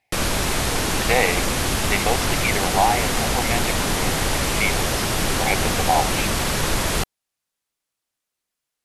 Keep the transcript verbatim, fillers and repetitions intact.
Today, they mostly either lie in overmanaged fields or have been demolished.